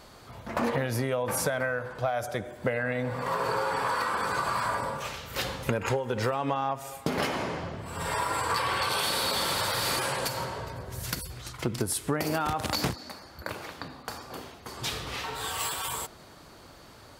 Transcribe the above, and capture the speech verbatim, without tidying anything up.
Here's the old center plastic bearing. And then pull the drum off. Put the spring off.